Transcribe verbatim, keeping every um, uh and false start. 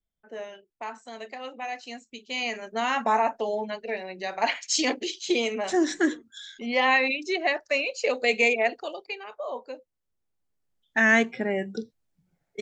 passando aquelas baratinhas pequenas, não a baratona grande, a baratinha pequena. E aí, de repente, eu peguei ela e coloquei na boca. Ai, credo.